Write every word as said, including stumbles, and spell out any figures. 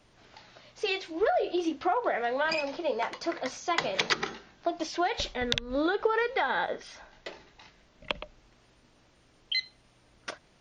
See, it's really easy programming. I'm not even kidding. That took a second. Flick the switch, and look what it does.